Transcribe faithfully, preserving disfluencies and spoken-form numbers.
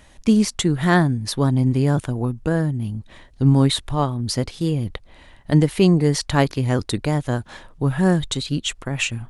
These two hands, one in the other, were burning, the moist palms adhered, and the fingers, tightly held together, were hurt at each pressure.